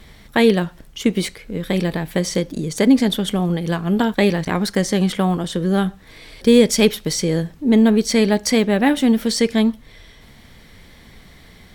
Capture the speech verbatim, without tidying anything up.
regler, typisk regler, der er fastsat i erstatningsansvarsloven eller andre regler til arbejdsskadesikringsloven osv. Det er tabsbaseret. Men når vi taler tab af erhvervsevneforsikring,